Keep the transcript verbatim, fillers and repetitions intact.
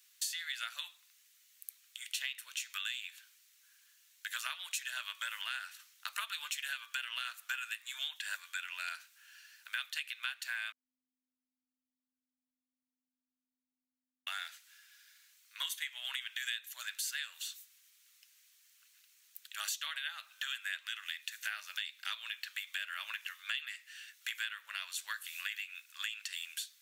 Series, I hope you change what you believe, because I want you to have a better life. I probably want you to have a better life better than you want to have a better life. I mean, I'm taking my time. Life. Most people won't even do that for themselves. You know, I started out doing that literally in two thousand eight. I wanted to be better. I wanted to mainly be better when I was working leading lean teams.